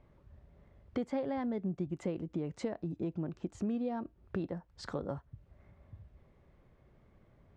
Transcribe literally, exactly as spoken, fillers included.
Det taler jeg med den digitale direktør i Egmont Kids Media om, Peter Schrøder.